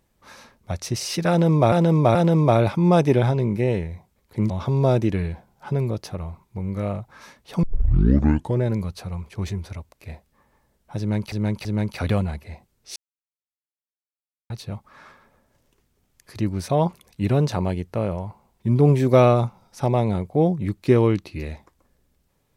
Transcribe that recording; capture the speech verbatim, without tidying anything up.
마치 시라는 말, 하는 말, 하는 말 한마디를 하는 게 굉장히 한마디를 하는 것처럼 뭔가 형을 꺼내는 것처럼 조심스럽게 하지만, 하지만, 하지만 결연하게 하죠. 그리고서 이런 자막이 떠요. 윤동주가 사망하고 육 개월 뒤에